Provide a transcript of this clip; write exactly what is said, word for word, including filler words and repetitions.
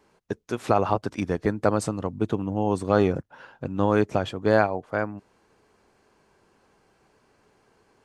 الطفل على حاطة ايدك، انت مثلا ربيته من هو صغير ان هو يطلع شجاع وفاهم.